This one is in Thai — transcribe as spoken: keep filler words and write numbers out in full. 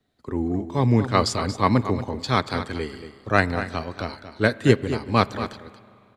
รู้ข้อมูลข่าวสารความมั่นคงของชาติทางทะเลรายงานข่าวอากาศและเทียบเวลามาตรฐาน